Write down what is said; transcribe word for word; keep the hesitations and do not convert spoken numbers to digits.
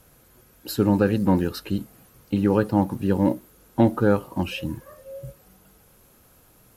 Selon David Bandurski, il y aurait environ en chœurs en Chine.